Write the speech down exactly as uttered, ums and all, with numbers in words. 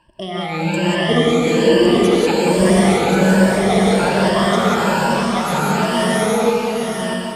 And it'll be really to check